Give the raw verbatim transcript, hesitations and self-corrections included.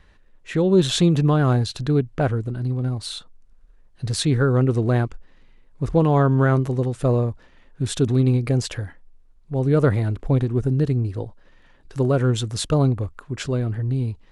She always seemed in my eyes to do it better than anyone else. And to see her under the lamp, with one arm round the little fellow who stood leaning against her, while the other hand pointed with a knitting needle to the letters of the spelling book which lay on her knee,